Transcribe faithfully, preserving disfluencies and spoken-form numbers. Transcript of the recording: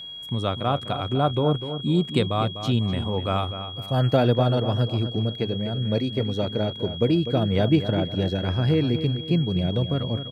मुज़ाकरात का अगला दौर ईद के बाद चीन में होगा। अफगान तालिबान और वहाँ की हुकूमत के दरमियान मरी के मुज़ाकरात को बड़ी कामयाबी करार दिया जा रहा है, लेकिन किन बुनियादों पर और